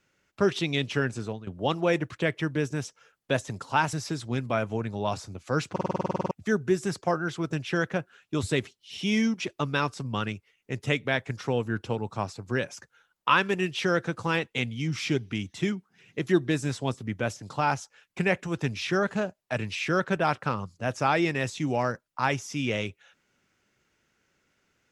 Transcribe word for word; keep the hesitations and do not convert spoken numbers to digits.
Purchasing insurance is only one way to protect your business. Best-in-class businesses win by avoiding a loss in the first place. If you're business partners with Insurica, you'll save huge amounts of money and take back control of your total cost of risk. I'm an Insurica client, and you should be too. If your business wants to be best in class, connect with Insurica at insurica dot com. That's I N S U R I C A.